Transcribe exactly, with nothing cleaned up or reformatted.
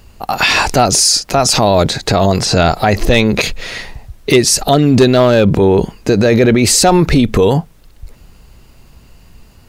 Uh, that's that's hard to answer. I think it's undeniable that there are going to be some people